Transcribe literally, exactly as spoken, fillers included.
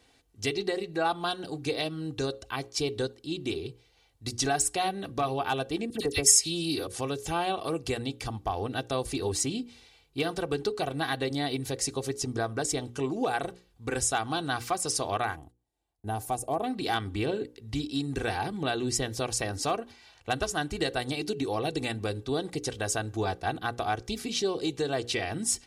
Jadi dari laman u g m dot a c dot i d dijelaskan bahwa alat ini mendeteksi volatile organic compound atau V O C yang terbentuk karena adanya infeksi covid sembilan belas yang keluar bersama nafas seseorang. Nafas orang diambil, diindra melalui sensor-sensor, lantas nanti datanya itu diolah dengan bantuan kecerdasan buatan atau artificial intelligence